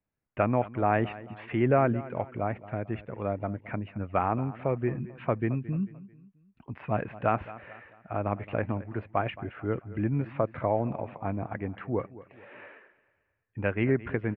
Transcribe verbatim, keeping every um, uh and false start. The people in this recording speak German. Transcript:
Dann noch gleich, Fehler liegt auch gleichzeitig, oder damit kann ich eine Warnung verbinden. Und zwar ist das, da habe ich gleich noch ein gutes Beispiel für, blindes Vertrauen auf eine Agentur. In der Regel präsentiert